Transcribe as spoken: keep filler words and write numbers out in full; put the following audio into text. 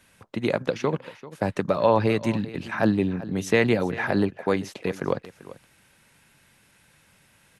ابتدي ابدا شغل، فهتبقى اه هي دي ال- الحل المثالي او الحل الكويس ليا في الوقت.